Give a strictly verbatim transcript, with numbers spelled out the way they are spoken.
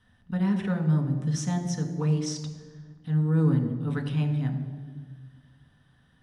But after a moment, the sense of waste and ruin overcame him.